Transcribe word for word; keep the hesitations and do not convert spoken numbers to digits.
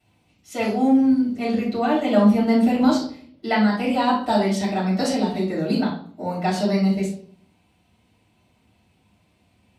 Según el ritual de la unción de enfermos, la materia apta del sacramento es el aceite de oliva, o en caso de necesidad.